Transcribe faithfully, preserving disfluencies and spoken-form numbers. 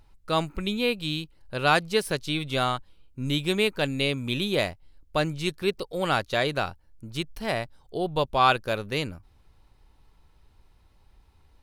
कंपनियें गी राज्य सचिव जां निगमें कन्नै मिलियै पंजीकृत होना चाहिदा जित्थै ओह् बपार करदे न।